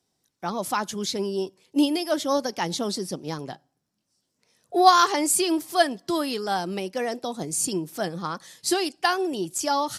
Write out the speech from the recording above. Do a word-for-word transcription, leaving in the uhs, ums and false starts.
然后发出声音，你那个时候的感受是怎么样的？哇，很兴奋。对了，每个人都很兴奋哈。所以当你教